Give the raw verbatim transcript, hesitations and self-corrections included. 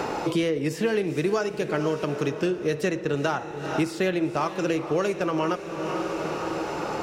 இஸ்ரேலின் விரிவாதிக்க கண்ணோட்டம் குறித்து எச்சரித்திருந்தார். இஸ்ரேலின் தாக்குதலை கோழைத்தனமான